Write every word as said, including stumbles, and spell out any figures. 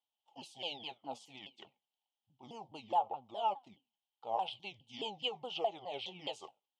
Вкусней нет на свете. Был бы я богатый, каждый день ел бы жареное железо.